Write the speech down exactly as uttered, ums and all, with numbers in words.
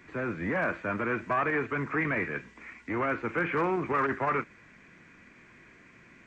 says yes, and that his body has been cremated. U S officials were reported...